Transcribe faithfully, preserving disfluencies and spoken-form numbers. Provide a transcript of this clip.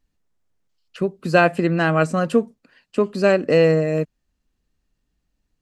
Çok güzel filmler var. Sana çok çok güzel